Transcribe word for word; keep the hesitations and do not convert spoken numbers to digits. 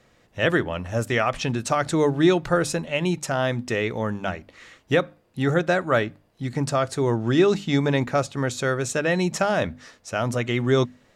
Everyone has the option to talk to a real person anytime, day or night. Yep, you heard that right. You can talk to a real human in customer service at any time. Sounds like a real